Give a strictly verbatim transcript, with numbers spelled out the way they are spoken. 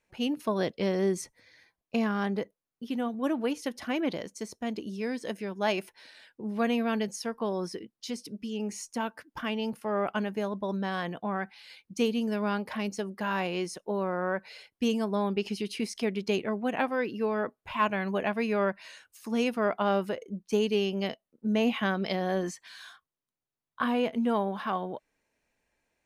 painful it is, and, you know, what a waste of time it is to spend years of your life running around in circles, just being stuck pining for unavailable men, or dating the wrong kinds of guys, or being alone because you're too scared to date, or whatever your pattern, whatever your flavor of dating mayhem is. I know how